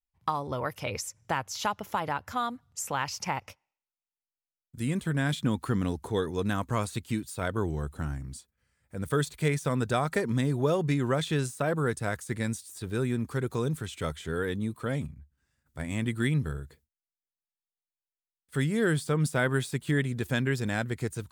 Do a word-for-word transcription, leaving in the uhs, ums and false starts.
all lowercase. That's shopify.com slash tech. The International Criminal Court will now prosecute cyber war crimes. And the first case on the docket may well be Russia's cyber attacks against civilian critical infrastructure in Ukraine. By Andy Greenberg. For years, some cybersecurity defenders and advocates have